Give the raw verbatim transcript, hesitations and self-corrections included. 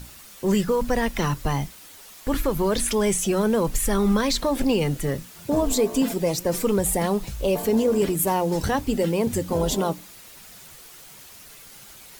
Ligou para a capa. Por favor, selecione a opção mais conveniente. O objetivo desta formação é familiarizá-lo rapidamente com as novas